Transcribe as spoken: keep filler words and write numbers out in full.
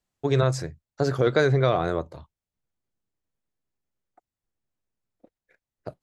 보긴 하지. 사실 거기까지 생각을 안 해봤다.